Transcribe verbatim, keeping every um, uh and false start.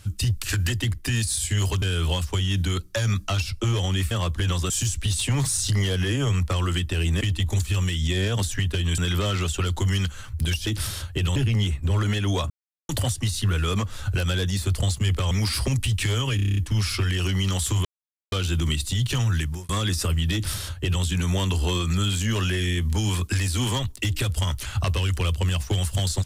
détecté sur un foyer de M H E, en effet rappelé dans une suspicion signalée par le vétérinaire, a été confirmé hier suite à une élevage sur la commune de Ché et dans Périgny, dans le Mélois. Transmissible à l'homme, la maladie se transmet par moucheron piqueur et touche les ruminants sauvages et domestiques, les bovins, les cervidés et dans une moindre mesure les, bov- les ovins et caprins. Apparu pour la première fois en France